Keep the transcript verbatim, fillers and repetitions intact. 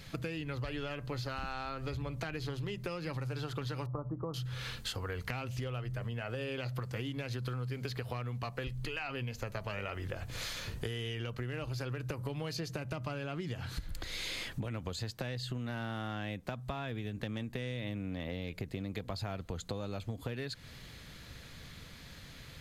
y nos va a ayudar pues a desmontar esos mitos y a ofrecer esos consejos prácticos sobre el calcio, la vitamina D, las proteínas y otros nutrientes que juegan un papel clave en esta etapa de la vida. Eh, lo primero, José Alberto, ¿cómo es esta etapa de la vida? Bueno, pues esta es una etapa evidentemente en eh, que tienen que pasar pues todas las mujeres